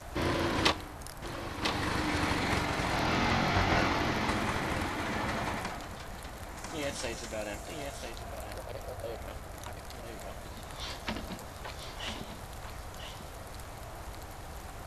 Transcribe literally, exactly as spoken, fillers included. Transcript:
Yeah, I'd say it's about empty. Yeah, I'd say it's about empty. There you go. There you go.